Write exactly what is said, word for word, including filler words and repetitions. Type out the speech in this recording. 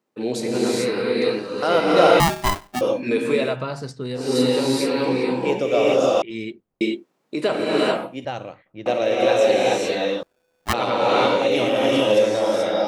música también. Ah, mira. Me fui a La Paz a estudiar música. ¿Qué tocabas? Y, y guitarra. Guitarra. Guitarra de clase.